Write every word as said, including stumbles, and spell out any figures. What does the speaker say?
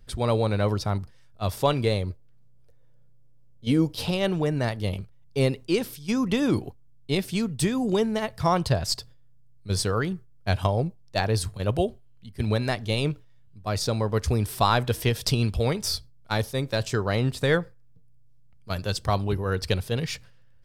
one oh one in overtime, a fun game. You can win that game. And if you do, if you do win that contest, Missouri at home, that is winnable. You can win that game by somewhere between five to fifteen points. I think that's your range there. That's probably where it's going to finish.